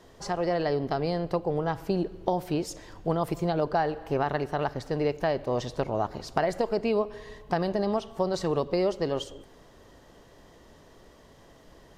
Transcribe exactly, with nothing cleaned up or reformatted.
Desarrollar el ayuntamiento como una field office, una oficina local que va a realizar la gestión directa de todos estos rodajes. Para este objetivo también tenemos fondos europeos de los